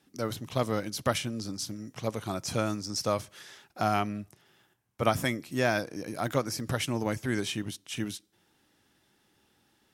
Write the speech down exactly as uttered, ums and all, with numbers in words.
there were some clever expressions and some clever kind of turns and stuff. Um, but I think, yeah, I got this impression all the way through that she was she was